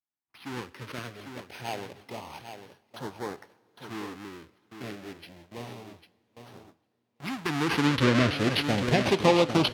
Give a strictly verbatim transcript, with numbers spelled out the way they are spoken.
pure, because I need the power of God to work through me. And would you know? You've been listening to a message from Pensacola Christian